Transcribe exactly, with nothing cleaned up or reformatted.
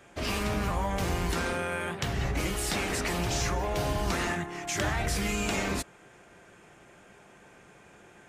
It takes control and drags me in.